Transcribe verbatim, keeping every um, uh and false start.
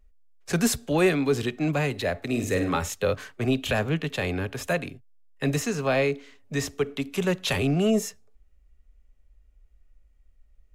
So this poem was written by a Japanese Zen master when he traveled to China to study. And this is why this particular Chinese